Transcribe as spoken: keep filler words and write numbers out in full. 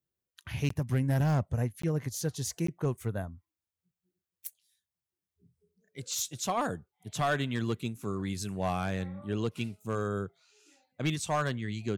I hate to bring that up, but I feel like it's such a scapegoat for them. It's it's hard. It's hard, and you're looking for a reason why, and you're looking for. I mean, it's hard on your ego